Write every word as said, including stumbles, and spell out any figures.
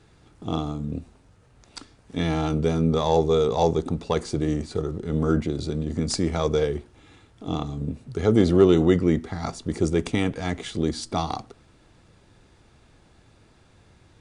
Um, and then the, all the all the complexity sort of emerges, and you can see how they um, they have these really wiggly paths because they can't actually stop.